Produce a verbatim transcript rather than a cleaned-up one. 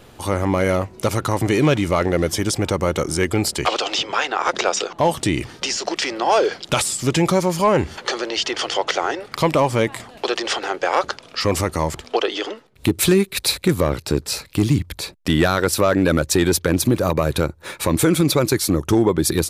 Herr Meier, da verkaufen wir immer die Wagen der Mercedes-Mitarbeiter sehr günstig. Aber doch nicht meine A-Klasse. Auch die. Die ist so gut wie neu. Das wird den Käufer freuen. Können wir nicht den von Frau Klein? Kommt auch weg. Oder den von Herrn Berg? Schon verkauft. Oder Ihren? Gepflegt, gewartet, geliebt. Die Jahreswagen der Mercedes-Benz-Mitarbeiter. Vom fünfundzwanzigsten Oktober bis ersten